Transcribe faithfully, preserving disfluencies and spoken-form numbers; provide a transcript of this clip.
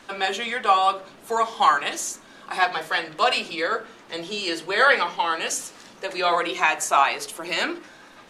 Measure your dog for a harness. I have my friend Buddy here, and he is wearing a harness that we already had sized for him.